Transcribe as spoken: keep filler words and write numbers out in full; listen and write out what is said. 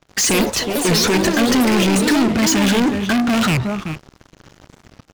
sept et souhaite interroger tous les passagers un par un.